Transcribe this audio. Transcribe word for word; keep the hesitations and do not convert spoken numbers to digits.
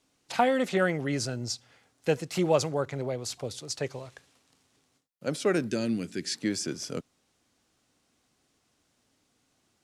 Tired of hearing reasons that the tea wasn't working the way it was supposed to. Let's take a look. I'm sort of done with excuses.